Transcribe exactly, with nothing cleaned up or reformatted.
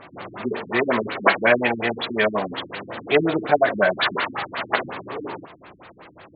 get damaged by banging against the other ones. Into the pack basket.